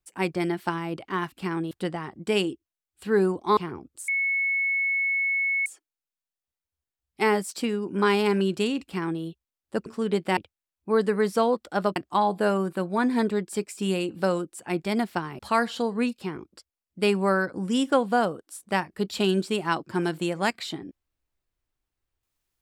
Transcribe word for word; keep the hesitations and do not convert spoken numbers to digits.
identified Ath County to that date through counts. As to Miami-Dade County, the concluded that were the result of a although the one hundred sixty-eight votes identified partial recount, they were legal votes that could change the outcome of the election.